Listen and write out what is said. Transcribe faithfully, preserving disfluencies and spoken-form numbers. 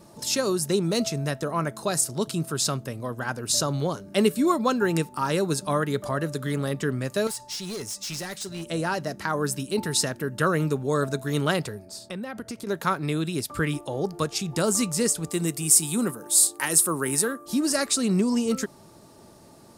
shows, they mention that they're on a quest looking for something, or rather someone. And if you were wondering if Aya was already a part of the Green Lantern mythos, she is. She's actually the A I that powers the Interceptor during the War of the Green Lanterns. And that particular continuity is pretty old, but she does exist within the D C universe. As for Razor, he was actually newly introduced